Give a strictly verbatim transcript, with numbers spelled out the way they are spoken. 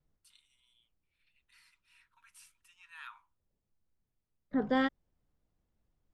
chị không biết chị, chị như nào. Thật ra